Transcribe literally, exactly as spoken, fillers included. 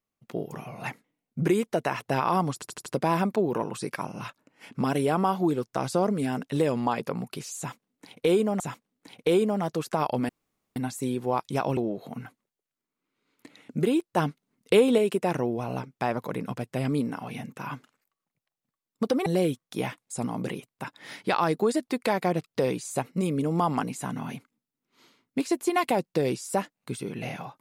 puurolle. Britta tähtää aamusta päähän puurolusikalla. Mariama huiluttaa sormiaan Leon maitomukissa. Eino, Eino natustaa omenasiivua ja luuhun. Britta, ei leikitä ruualla, päiväkodin opettaja Minna ojentaa. Mutta minä leikkiä, sanoo Britta, ja aikuiset tykkää käydä töissä, niin minun mammani sanoi. Mikset sinä käyt töissä, kysyy Leo.